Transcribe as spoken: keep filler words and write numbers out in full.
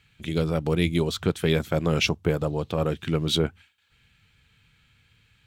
igazából régióhoz kötve, illetve nagyon sok példa volt arra, hogy különböző